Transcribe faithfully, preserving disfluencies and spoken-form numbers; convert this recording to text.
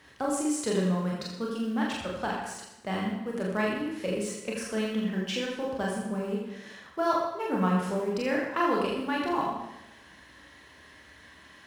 Elsie stood a moment, looking much perplexed, then, with a brightening face, exclaimed in her cheerful, pleasant way, "Well, never mind, Flora dear, I will get you my doll."